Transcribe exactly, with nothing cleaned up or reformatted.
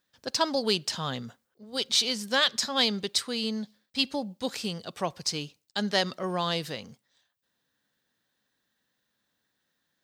the tumbleweed time, which is that time between people booking a property and them arriving.